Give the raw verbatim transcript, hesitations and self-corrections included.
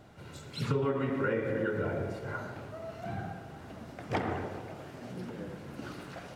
So, Lord, we pray for your guidance now.